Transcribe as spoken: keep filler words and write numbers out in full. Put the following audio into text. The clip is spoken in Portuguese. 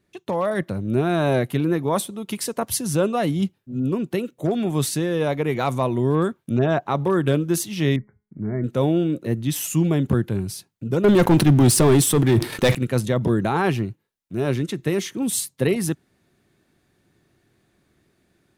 de torta, né? Aquele negócio do que, que você tá precisando aí. Não tem como você agregar valor, né, abordando desse jeito. Né? Então, é de suma importância. Dando a minha contribuição aí sobre técnicas de abordagem, né, a gente tem acho que uns três